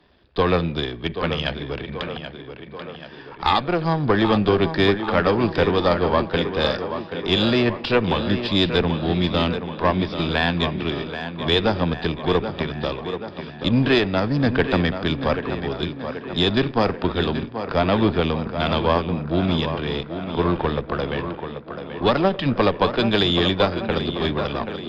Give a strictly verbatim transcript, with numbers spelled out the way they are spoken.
தொடர்ந்து விற்பனையாகி வருகின்றன. ஆபிரகாம் வழிவந்தோருக்கு கடவுள் தருவதாக வாக்களித்த எல்லையற்ற மகிழ்ச்சியை தரும் பூமிதான் பிராமிஸ் லேண்ட் என்று வேதாகமத்தில் கூறப்பட்டிருந்தாலும் இன்றைய நவீன கட்டமைப்பில் பார்க்கும் போது எதிர்பார்ப்புகளும் கனவுகளும் நனவாகும் பூமி என்றே பொருள் கொள்ளப்பட வேண்டும். வரலாற்றின் பல பக்கங்களை எளிதாக கடந்து போய்விடலாம்.